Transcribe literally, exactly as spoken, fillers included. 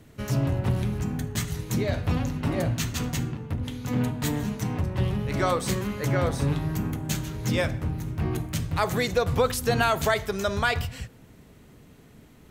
Yeah, yeah. It goes, it goes. Yeah. I read the books, then I write them. The mic